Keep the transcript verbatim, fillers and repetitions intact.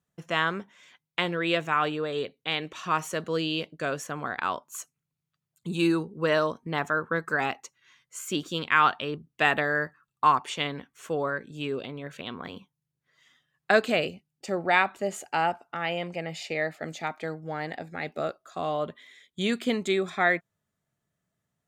with them and reevaluate and possibly go somewhere else. You will never regret seeking out a better option for you and your family. Okay, to wrap this up, I am going to share from chapter one of my book called You Can Do Hard